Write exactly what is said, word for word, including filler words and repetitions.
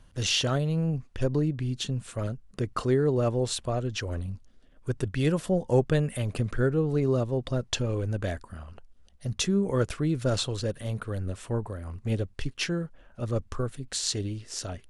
The shining, pebbly beach in front, the clear, level spot adjoining, with the beautiful, open, and comparatively level plateau in the background, and two or three vessels at anchor in the foreground, made a picture of a perfect city site.